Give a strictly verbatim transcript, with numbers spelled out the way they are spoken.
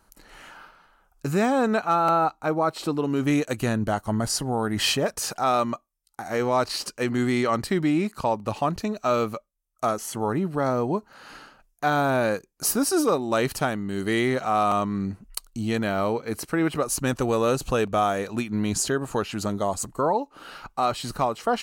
Then uh, I watched a little movie, again, back on my sorority shit. Um, I watched a movie on Tubi called The Haunting of uh, Sorority Row. Uh, so this is a Lifetime movie. Um, you know, it's pretty much about Samantha Willows, played by Leighton Meester before she was on Gossip Girl. Uh, she's a college freshman.